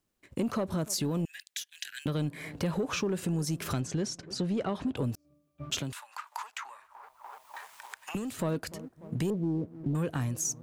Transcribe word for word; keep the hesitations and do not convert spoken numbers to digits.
In Kooperation mit unter anderem der Hochschule für Musik Franz Liszt sowie auch mit uns. Deutschlandfunk Kultur. Nun folgt B W null eins.